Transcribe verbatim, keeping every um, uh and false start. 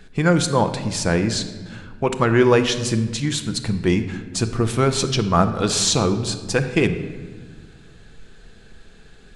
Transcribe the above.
He knows not, he says, what my relations' inducements can be to prefer such a man as Soames to him.